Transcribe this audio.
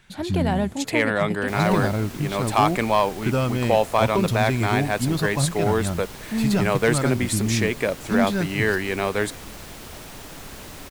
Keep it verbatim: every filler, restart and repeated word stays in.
Tanner Unger and I were, you know, talking while we, we qualified on the back nine, had some great scores, but, you know, there's going to be some shakeup throughout the year. You know, there's